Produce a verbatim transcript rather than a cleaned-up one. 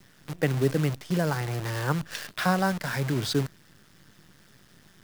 เป็นวิตามินที่ละลายในน้ำถ้าร่างกายดูดซึม